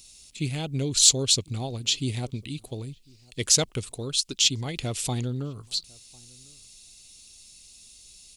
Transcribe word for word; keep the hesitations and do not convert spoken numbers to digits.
He had no source of knowledge he hadn't equally, except, of course, that she might have finer nerves.